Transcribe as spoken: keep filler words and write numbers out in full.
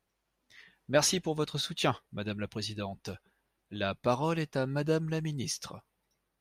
Merci pour votre soutien, madame la présidente ! La parole est à Madame la ministre.